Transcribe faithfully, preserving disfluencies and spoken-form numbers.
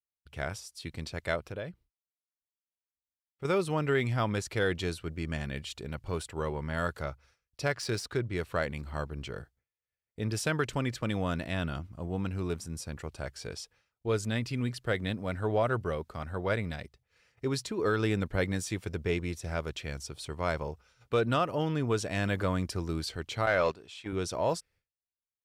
podcasts you can check out today. For those wondering how miscarriages would be managed in a post-Roe America, Texas could be a frightening harbinger. In December twenty twenty-one, Anna, a woman who lives in Central Texas, was nineteen weeks pregnant when her water broke on her wedding night. It was too early in the pregnancy for the baby to have a chance of survival, but not only was Anna going to lose her child, she was also